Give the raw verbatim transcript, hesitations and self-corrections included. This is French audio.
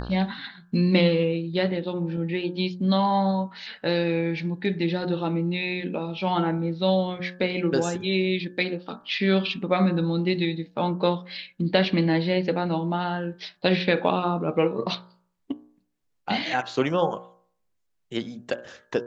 quotidien. Mais il y a des hommes aujourd'hui, ils disent non, euh, je m'occupe déjà de ramener l'argent à la maison, je paye le Ben, c'est loyer, je paye les factures, je peux pas me demander de, de faire encore une tâche ménagère, c'est pas normal. Ça, je fais quoi? Blablabla. ah, absolument. Et il- t'as- t'as-